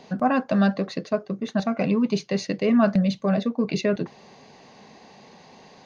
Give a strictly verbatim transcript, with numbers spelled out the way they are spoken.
paratamatuks, et satub üsna sageli uudistesse teemadel, mis pole sugugi seotud